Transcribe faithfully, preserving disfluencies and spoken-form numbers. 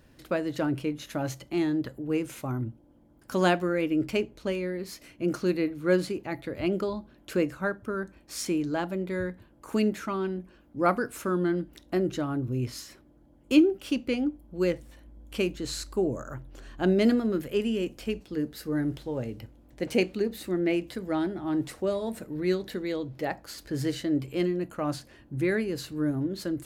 by the John Cage Trust and Wave Farm. Collaborating tape players included Rosie Actor Engel, Twig Harper, C. Lavender, Quintron, Robert Furman, and John Weiss. In keeping with Cage's score, a minimum of eighty-eight tape loops were employed. The tape loops were made to run on twelve reel-to-reel decks positioned in and across various rooms and